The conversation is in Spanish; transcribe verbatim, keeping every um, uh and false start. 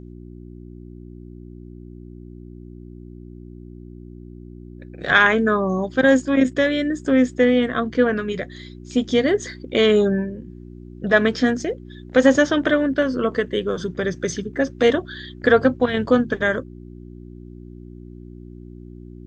Ay, no, pero estuviste bien, estuviste bien. Aunque bueno, mira, si quieres, em, dame chance. Pues esas son preguntas, lo que te digo, súper específicas, pero creo que puedo encontrar